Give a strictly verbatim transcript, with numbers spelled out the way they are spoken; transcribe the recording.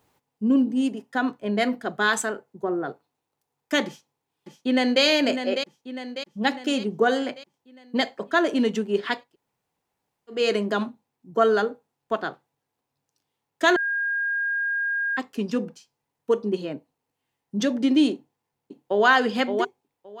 nundiiɗi kam e nden ka baasal gollal kadi ina ndeene e ŋakkeeji golle neɗɗo kala ina jogii hakke ɓeede ngam gollal potal kala hakke njobdi potndi heen njobdi ndi o waawi heɓde